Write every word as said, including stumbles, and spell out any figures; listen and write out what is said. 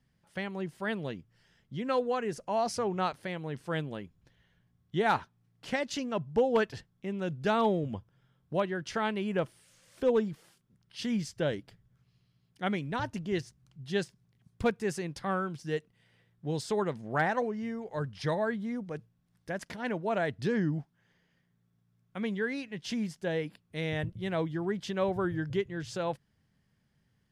family friendly. You know what is also not family friendly? Yeah, catching a bullet in the dome while you're trying to eat a Philly cheesesteak. I mean, not to get, just put this in terms that will sort of rattle you or jar you, but that's kind of what I do. I mean, you're eating a cheesesteak and, you know, you're reaching over, you're getting yourself